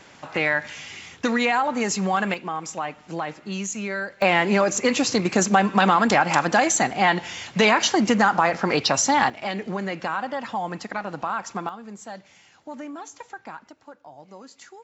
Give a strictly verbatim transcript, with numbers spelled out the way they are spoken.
there. The reality is you want to make mom's like life easier. And, you know, it's interesting because my, my mom and dad have a Dyson, and they actually did not buy it from H S N. And when they got it at home and took it out of the box, my mom even said, well, they must have forgot to put all those tools